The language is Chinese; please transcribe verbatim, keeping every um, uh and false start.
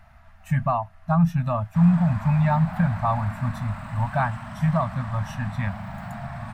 据报，当时的中共中央政法委书记罗干知道这个事件，